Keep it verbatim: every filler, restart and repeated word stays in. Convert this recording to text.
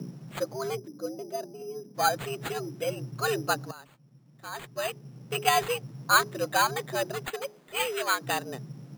स्कूली गुंडगर्दी पॉलिसी छ बिल्कुल बकवास खास पर तिकाजी आत रुकावने खतरे छने ये यहां करने